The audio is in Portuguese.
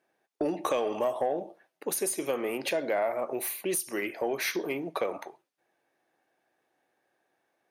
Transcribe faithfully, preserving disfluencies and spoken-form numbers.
Um cão marrom possessivamente agarra um frisbee roxo em um campo.